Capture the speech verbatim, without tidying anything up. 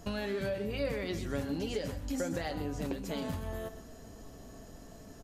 Lady right here is Renita from Bad News Entertainment.